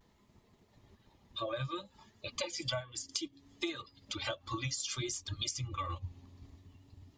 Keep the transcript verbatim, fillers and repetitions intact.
However, a taxi driver's tip failed to help police trace the missing girl.